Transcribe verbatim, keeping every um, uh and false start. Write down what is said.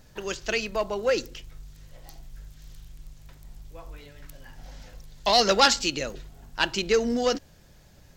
It was three bob a week. What were you doing for that? Oh, there was to do. Had to do more